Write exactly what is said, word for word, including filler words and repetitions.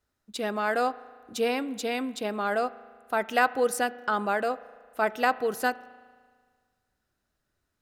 झेमाडो, झेम झेम झेमाडो, फाटल्या पोरसांत आंबाडो, फाटल्या पोरसांत